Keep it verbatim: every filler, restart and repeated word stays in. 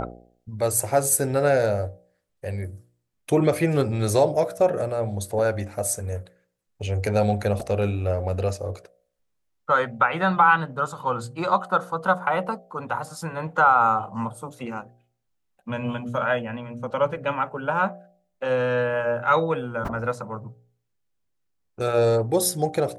بس حاسس ان انا يعني طول ما في ن- نظام اكتر انا مستواي بيتحسن يعني. عشان كده ممكن اختار المدرسة اكتر. طيب بعيدا بقى عن الدراسة خالص، ايه اكتر فترة في حياتك كنت حاسس ان انت مبسوط فيها؟ من من ف... يعني من فترات الجامعة كلها، آه، او المدرسة برضو. أه بص، ممكن